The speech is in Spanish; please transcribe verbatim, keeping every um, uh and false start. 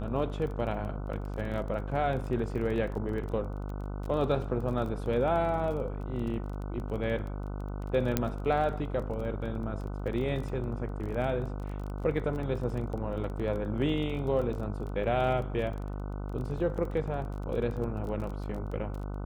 la noche para, para que se venga para acá. Si le sirve ya convivir con, con otras personas de su edad y, y poder tener más plática, poder tener más experiencias, más actividades, porque también les hacen como la actividad del bingo, les dan su terapia. Entonces yo creo que esa podría ser una buena opción, pero